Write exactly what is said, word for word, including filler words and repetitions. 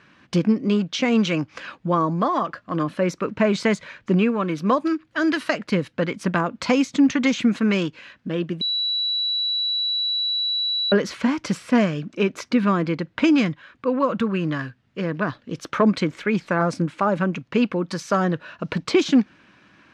didn't need changing. While Mark on our Facebook page says the new one is modern and effective, but it's about taste and tradition for me. Maybe the Well, it's fair to say it's divided opinion, but what do we know? Yeah, well, it's prompted three thousand five hundred people to sign a, a petition